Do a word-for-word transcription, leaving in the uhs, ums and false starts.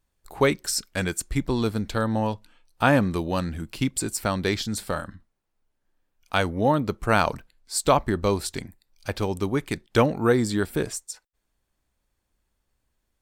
quakes and its people live in turmoil, I am the one who keeps its foundations firm. I warned the proud, stop your boasting. I told the wicked, don't raise your fists.